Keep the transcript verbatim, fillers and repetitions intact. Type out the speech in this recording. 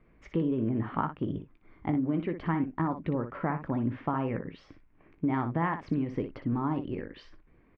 skating and hockey, and wintertime outdoor crackling fires. Now that's music to my ears.